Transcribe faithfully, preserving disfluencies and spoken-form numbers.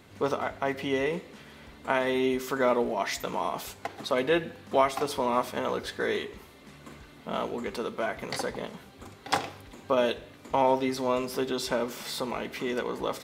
with I P A, I forgot to wash them off. So I did wash this one off and it looks great. Uh, we'll get to the back in a second. But all these ones, they just have some I P A that was left